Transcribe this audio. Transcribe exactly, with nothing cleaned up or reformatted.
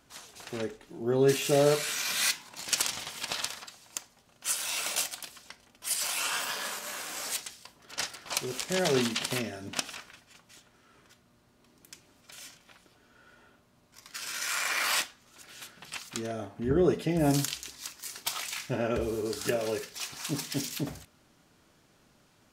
like really sharp. But apparently you can. Yeah, you really can. Oh, golly.